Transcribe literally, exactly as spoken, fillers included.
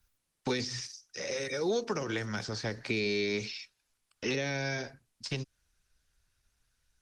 Pues eh, hubo problemas, o sea que era,